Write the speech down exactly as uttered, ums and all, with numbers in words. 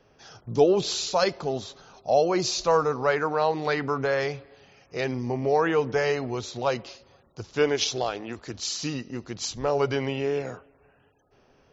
Those cycles always started right around Labor Day, and Memorial Day was like the finish line. You could see, you could smell it in the air.